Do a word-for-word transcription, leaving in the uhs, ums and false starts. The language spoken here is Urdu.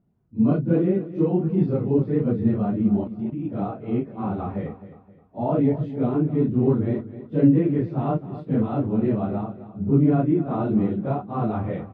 مدلے چوب کی ضربوں سے بجنے والی موسیقی کا ایک آلہ ہے اور یکشگان کے جوڑ میں چنڈے کے ساتھ استعمال ہونے والا بنیادی تال میل کا آلہ ہے۔